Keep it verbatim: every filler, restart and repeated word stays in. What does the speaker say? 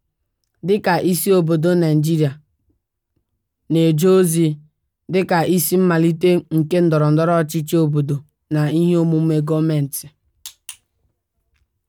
dịka isi obodo Naịjirịa na-eje ozi dịka isi mmalite nke ndọrọndọrọ ọchịchị obodo na ihe omume gọọmentị.